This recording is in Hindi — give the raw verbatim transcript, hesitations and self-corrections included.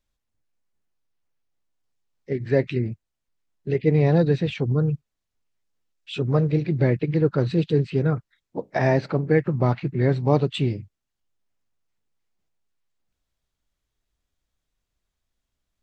Exactly exactly. लेकिन ये है ना, जैसे शुभमन शुभमन गिल की बैटिंग की जो कंसिस्टेंसी है ना, वो एज कम्पेयर टू बाकी प्लेयर्स बहुत अच्छी है.